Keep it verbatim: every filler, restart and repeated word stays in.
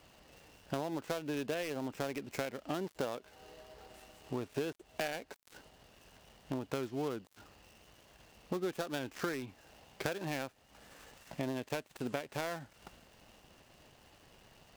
Now what I'm going to try to do today is I'm going to try to get the tractor unstuck with this axe and with those woods. We'll go chop down a tree, cut it in half, and then attach it to the back tire